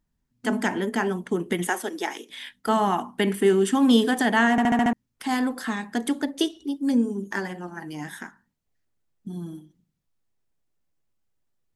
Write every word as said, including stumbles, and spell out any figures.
จำกัดเรื่องการลงทุนเป็นซะส่วนใหญ่ก็เป็นฟิลช่วงนี้ก็จะได้แค่ลูกค้ากระจุกกระจิกนิดนึงอะไรประมาณเนี้ยค่ะอืม